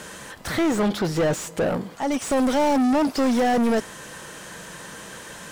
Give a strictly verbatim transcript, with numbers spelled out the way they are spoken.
très enthousiaste. Alexandra Montoya, animatrice.